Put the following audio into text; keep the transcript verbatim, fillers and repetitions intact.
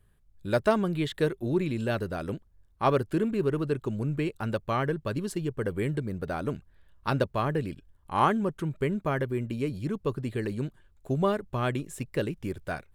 லதா மங்கேஷ்கர் ஊரில் இல்லாததாலும், அவர் திரும்பி வருவதற்கு முன்பே அந்தப் பாடல் பதிவு செய்யப்பட வேண்டும் என்பதாலும், அந்தப் பாடலில் ஆண் மற்றும் பெண் பாட வேண்டிய இரு பகுதிகளையும் குமார் பாடி சிக்கலை தீர்த்தார்.